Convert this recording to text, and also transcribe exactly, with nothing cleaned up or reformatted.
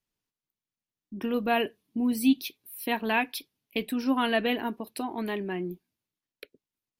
Global Musikverlag est toujours un label important en Allemagne.